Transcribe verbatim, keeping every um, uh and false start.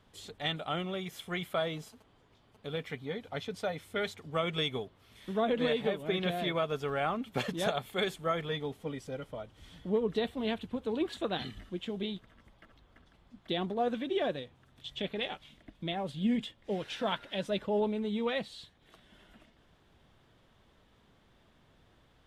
and only three-phase electric ute. I should say first road legal. Road there legal. There have been okay. a few others around, but yep. uh, first road legal, fully certified. We'll definitely have to put the links for that, which will be down below the video there. Just check it out. Mau's ute, or truck as they call them in the U S.